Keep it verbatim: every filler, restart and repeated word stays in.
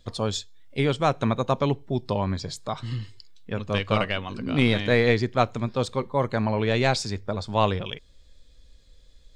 se olisi, ei olisi välttämättä tapellut putoamisesta. Mm. Ja mutta tuota, ei korkeammaltakaan. Niin, niin. että ei, ei sitten välttämättä olisi korkeammalla ollut ja Jässä sitten pelasi Valioliigassa.